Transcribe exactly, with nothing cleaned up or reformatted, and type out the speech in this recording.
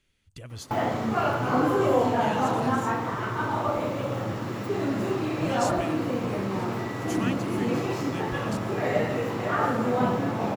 Devastating. Yes, man. Trying to figure out